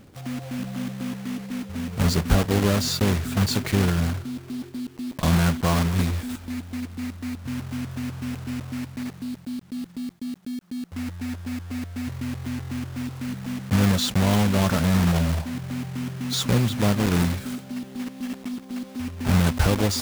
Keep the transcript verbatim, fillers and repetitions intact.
Was a pebble rest safe and secure on that broad reef? When a small water animal swims by the reef, and that pebble